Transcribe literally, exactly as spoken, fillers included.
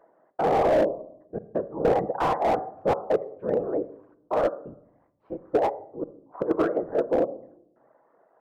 Oh, Missus Linda, I am so extremely thirsty, she said with quiver in her voice.